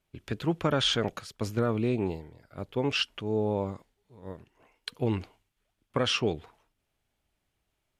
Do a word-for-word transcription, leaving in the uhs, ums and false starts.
Петру Порошенко с поздравлениями о том, что он прошел